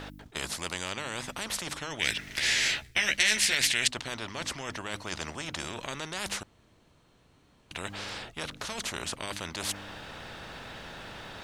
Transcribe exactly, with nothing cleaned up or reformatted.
It's Living on Earth. I'm Steve Curwood. Our ancestors depended much more directly than we do on the natural, yet cultures often dis-